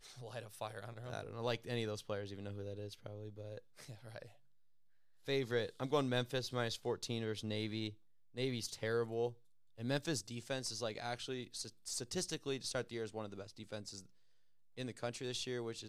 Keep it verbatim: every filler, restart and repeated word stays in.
Light a fire under him. I don't know. Like any of those players even know who that is probably, but yeah, right. Favorite. I'm going Memphis minus fourteen versus Navy. Navy's terrible. And Memphis defense is like actually statistically to start the year is one of the best defenses in the country this year, which is